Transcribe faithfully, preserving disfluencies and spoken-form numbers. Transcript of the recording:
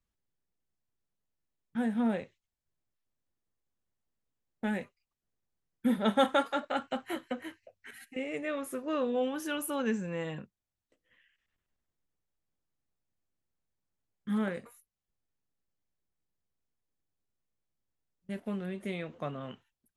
はいはい。はい。えー、でもすごい面白そうですね。はい。で、今度見てみようかな。